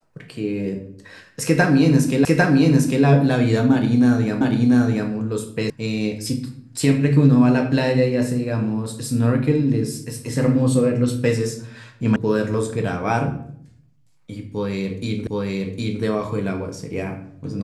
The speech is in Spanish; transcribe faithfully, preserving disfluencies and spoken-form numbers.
Porque es que también, es que, la- es que también, es que la, la vida marina, digamos, marina, digamos, los peces, eh, si tú- siempre que uno va a la playa y hace, digamos, snorkel, es, es, es hermoso ver los peces y poderlos grabar y poder ir, poder ir debajo del agua. Sería, pues,